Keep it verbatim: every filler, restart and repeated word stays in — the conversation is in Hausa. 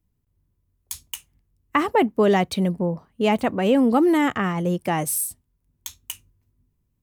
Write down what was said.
Ahmad Bola Tinubu ya taɓa yin gwamna a Legas.